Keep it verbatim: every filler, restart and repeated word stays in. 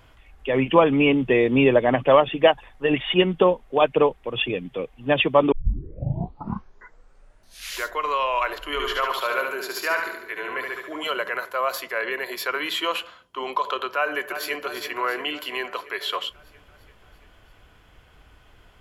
que habitualmente mide la canasta básica, del ciento cuatro por ciento. Ignacio Pandú. De acuerdo al estudio que llevamos adelante de C C A C, en el mes de junio la canasta básica de bienes y servicios tuvo un costo total de trescientos diecinueve mil quinientos pesos.